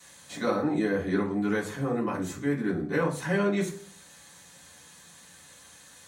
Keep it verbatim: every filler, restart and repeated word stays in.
시간, 예, 여러분들의 사연을 많이 소개해드렸는데요. 사연이